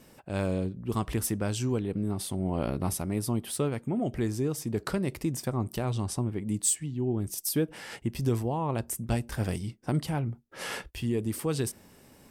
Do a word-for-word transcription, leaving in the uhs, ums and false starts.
euh, remplir ses bajoux, aller l'amener dans, son, euh, dans sa maison et tout ça. Avec moi, mon plaisir, c'est de connecter différentes cages ensemble avec des tuyaux, ainsi de suite, et puis de voir la petite bête travailler. Ça me calme. Puis euh, des fois, j'essaie